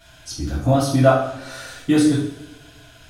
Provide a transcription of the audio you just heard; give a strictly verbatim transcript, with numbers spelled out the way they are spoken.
고맙습니다. 예수